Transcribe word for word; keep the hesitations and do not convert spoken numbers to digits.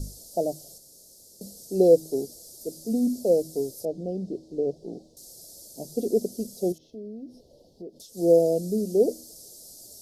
colour. Blurple. The blue purple, so I've named it Blurple. I put it with the Peep Toe shoes, which were New Look.